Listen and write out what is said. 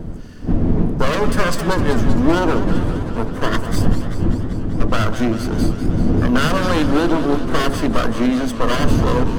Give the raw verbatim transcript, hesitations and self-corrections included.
The Old Testament is riddled with prophecy about Jesus. And not only riddled with prophecy about Jesus, but also